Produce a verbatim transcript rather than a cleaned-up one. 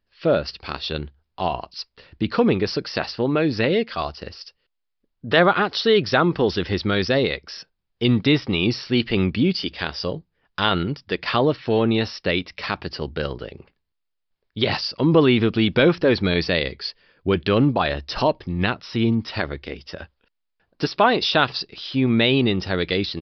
First passion, art, becoming a successful mosaic artist. There are actually examples of his mosaics in Disney's Sleeping Beauty Castle and the California State Capitol building. Yes, unbelievably, both those mosaics were done by a top Nazi interrogator. Despite Schaff's humane interrogation